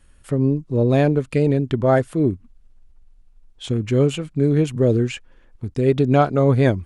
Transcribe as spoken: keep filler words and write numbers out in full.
from the land of Canaan to buy food. So Joseph knew his brothers, but they did not know him.